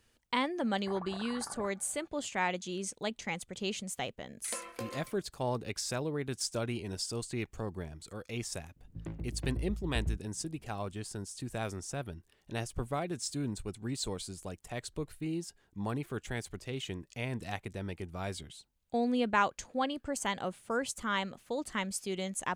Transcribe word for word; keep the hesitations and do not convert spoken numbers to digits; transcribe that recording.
And the money will be used towards simple strategies like transportation stipends. The effort's called Accelerated Study in Associate Programs, or A S A P. It's been implemented in city colleges since two thousand seven and has provided students with resources like textbook fees, money for transportation, and academic advisors. Only about twenty percent of first-time, full-time students at